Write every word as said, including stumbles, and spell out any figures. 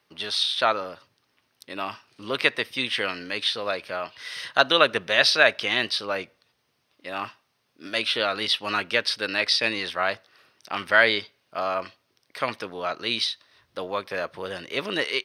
just try to, you know, look at the future and make sure like uh, I do like the best that I can to like, you know, make sure at least when I get to the next ten years, right, I'm very um, comfortable at least the work that I put in. Even the,